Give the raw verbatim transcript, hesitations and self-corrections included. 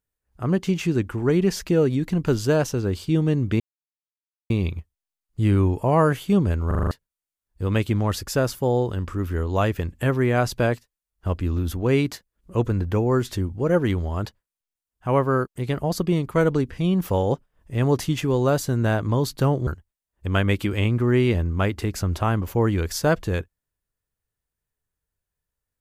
I'm going to teach you the greatest skill you can possess as a human being. You are human, right? It will make you more successful, improve your life in every aspect, help you lose weight, open the doors to whatever you want. However, it can also be incredibly painful and will teach you a lesson that most don't learn. It might make you angry and might take some time before you accept it.